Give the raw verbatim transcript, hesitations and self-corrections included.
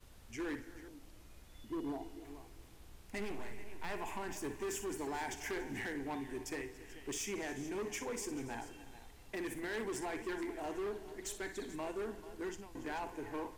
Jury, good luck. Anyway, I have a hunch that this was the last trip Mary wanted to take, but she had no choice in the matter. And if Mary was like every other expectant mother, there's no doubt that her